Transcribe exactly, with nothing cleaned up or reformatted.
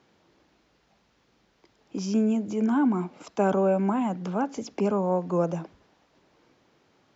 зенит динамо второе мая двадцать первого года